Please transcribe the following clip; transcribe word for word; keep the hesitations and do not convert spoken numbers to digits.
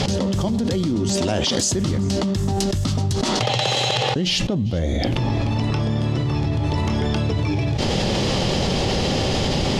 دوت كوم دوت إيه يو سلاش السريع. اشطب.